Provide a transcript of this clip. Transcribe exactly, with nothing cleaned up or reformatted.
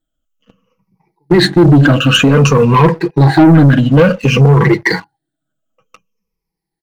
Com és típic als oceans del nord, la fauna marina és molt rica.